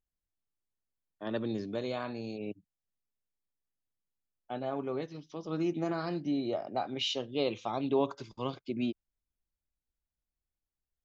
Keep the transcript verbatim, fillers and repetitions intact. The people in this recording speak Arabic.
انا بالنسبه لي يعني، انا اولوياتي في الفتره دي ان انا عندي، لا مش شغال، فعندي وقت فراغ كبير.